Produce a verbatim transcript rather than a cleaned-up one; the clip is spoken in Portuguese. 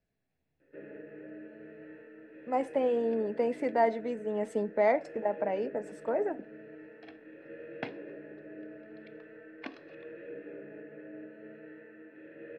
Mas tem, tem cidade vizinha assim perto que dá pra ir pra essas coisas?